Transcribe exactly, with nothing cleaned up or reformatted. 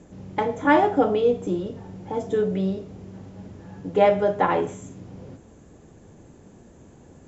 Entire community has to be galvanised